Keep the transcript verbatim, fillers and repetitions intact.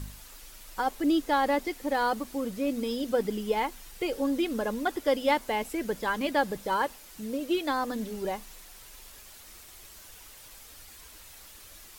अपनी कारा च खराब पुर्जे नेईं बदलियै ते उं'दी मरम्मत करियै पैसे बचाने दा बचार मिगी नामंजूर ऐ।